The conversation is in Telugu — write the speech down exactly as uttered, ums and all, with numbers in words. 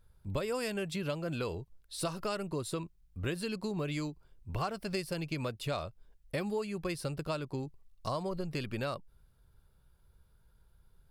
బయో ఎనర్జీ రంగంలో సహకారం కోసం బ్రెజిల్కు మరియు భారతదేశానికి మధ్య ఎంఒయు పై సంతకాలకు ఆమోదం తెలిపిన